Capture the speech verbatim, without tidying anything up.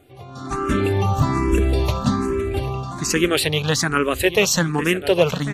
Y seguimos en Iglesia en Albacete, es el momento del rincón.